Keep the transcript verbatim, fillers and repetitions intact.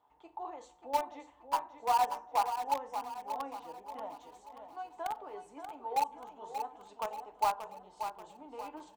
que corresponde a quase quatorze milhões de habitantes. No entanto, existem outros duzentos e quarenta e quatro municípios mineiros